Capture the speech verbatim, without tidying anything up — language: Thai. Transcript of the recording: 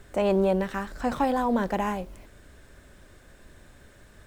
ใจเย็นๆนะคะค่อยๆเล่ามาก็ได้